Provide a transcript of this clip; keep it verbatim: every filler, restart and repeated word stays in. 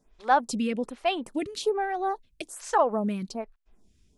Love to be able to faint, wouldn't you, Marilla? It's so romantic.